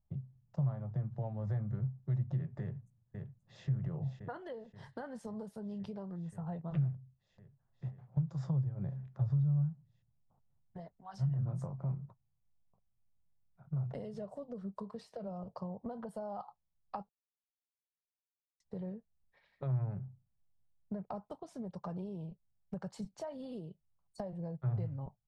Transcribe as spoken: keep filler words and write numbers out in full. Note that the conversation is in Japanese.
都内の店舗はもう全部売り切れて、で、終了。なんで、なんでそんなさ、人気なのにさ、廃盤なの？え、ほんとそうだよね。謎じゃない？ね、マジでなんでなんか謎。わかんない。なんだろえーじゃあ今度復刻したら買おう。なんかさ、あ、知ってる？う。うん。なんかアットコスメとかに、なんかちっちゃいサイズが売っうん。てんの。